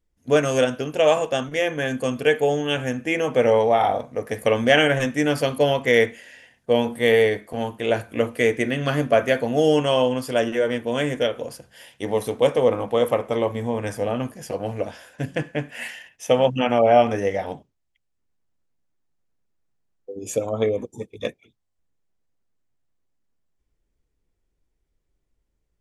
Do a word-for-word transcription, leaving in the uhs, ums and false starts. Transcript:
Bueno, durante un trabajo también me encontré con un argentino, pero wow, lo que es colombiano y argentino son como que, como que, como que las- los que tienen más empatía con uno, uno se la lleva bien con ellos y tal cosa. Y por supuesto, bueno, no puede faltar los mismos venezolanos que somos los, somos una novedad donde llegamos. Y somos bigotes.